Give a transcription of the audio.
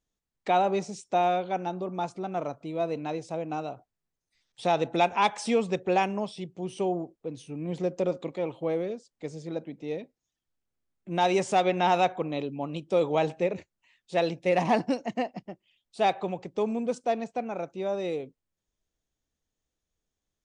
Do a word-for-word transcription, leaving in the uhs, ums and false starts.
cada vez está ganando más la narrativa de nadie sabe nada. O sea, de plan, Axios de plano sí puso en su newsletter, creo que el jueves, que ese sí la tuiteé, nadie sabe nada con el monito de Walter. O sea, literal. O sea, como que todo el mundo está en esta narrativa de